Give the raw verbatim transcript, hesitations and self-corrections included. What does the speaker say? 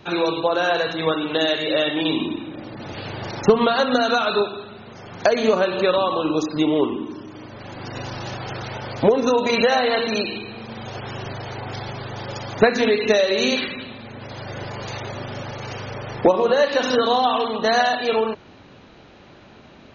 والضلالة والنار آمين. ثم أما بعد، أيها الكرام المسلمون، منذ بداية فجر التاريخ وهناك صراع دائر